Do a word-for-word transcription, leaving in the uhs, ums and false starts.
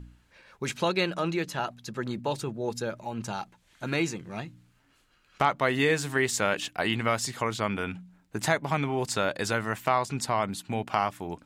which plug in under your tap to bring you bottled water on tap. Amazing, right? Backed by years of research at University College London, the tech behind the water is over a thousand times more powerful